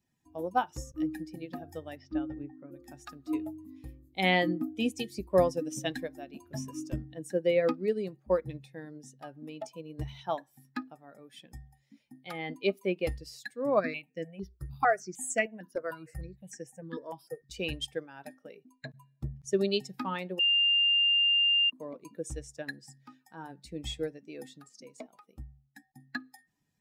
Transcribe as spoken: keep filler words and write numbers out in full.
all of us and continue to have the lifestyle that we've grown accustomed to. And these deep sea corals are the center of that ecosystem. And so they are really important in terms of maintaining the health of our ocean. And if they get destroyed, then these parts, these segments of our ocean ecosystem will also change dramatically. So we need to find a way to coral ecosystems uh, to ensure that the ocean stays healthy.